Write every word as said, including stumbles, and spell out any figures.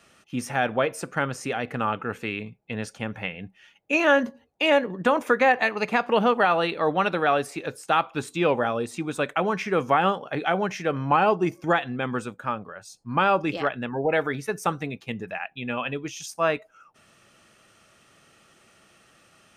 He's had white supremacy iconography in his campaign. And and don't forget, at the Capitol Hill rally, or one of the rallies, he, Stop the Steal rallies, he was like, I want you to violent, I, I want you to mildly threaten members of Congress, mildly yeah. threaten them or whatever. He said something akin to that, you know, and it was just like,